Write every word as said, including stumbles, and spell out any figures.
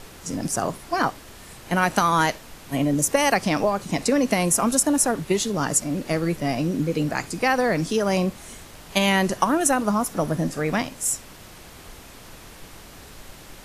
himself well. And I thought, laying in this bed, I can't walk, I can't do anything, so I'm just going to start visualizing everything, knitting back together and healing. And I was out of the hospital within three weeks.